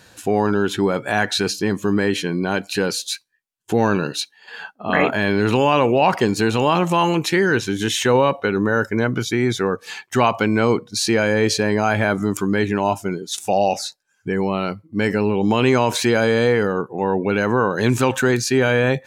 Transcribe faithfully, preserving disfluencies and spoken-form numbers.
foreigners who have access to information, not just foreigners. Right. Uh, and there's a lot of walk-ins. There's a lot of volunteers that just show up at American embassies or drop a note to C I A saying, I have information, often it's false. They want to make a little money off C I A or or whatever, or infiltrate C I A.